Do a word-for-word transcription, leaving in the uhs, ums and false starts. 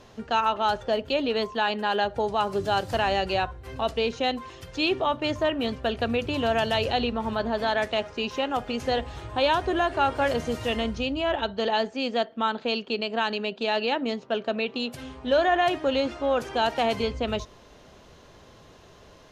का आगाज करके लिवेज लाइन नाला को वाहगुजार कराया गया। Operation chief officer municipal committee Loralai Ali Mohammad हजारा, टैक्सेशन ऑफिसर हयातुल्लाह काकड़, असिस्टेंट इंजीनियर अब्दुल अजीज अतमान खेल की निगरानी में किया गया। Municipal committee Loralai police force का तहे दिल से